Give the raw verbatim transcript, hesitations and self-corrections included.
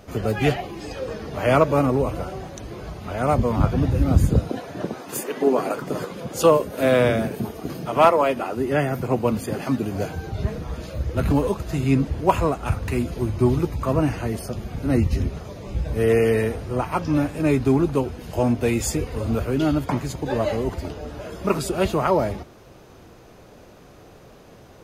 تباديه waxyaalo badan lagu arkaa waxyaalo badan waxa kamid ah inaas isku wax aragto so ee abaar way dhacday ilaahay hadda roobana si alxamdulillah laakiin way ogtihiin wax la arkay oo dawlad qabanay haysan inay jirto ee lacagna inay dawladda qoondaysay oo madaxweynaha naftiisa ku dhawaaqay ogtihiin marka su'aasha waxa waaye